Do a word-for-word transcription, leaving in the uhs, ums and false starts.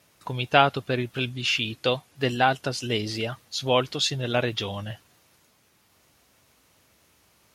Comitato per il plebiscito dell'Alta Slesia svoltosi nella regione.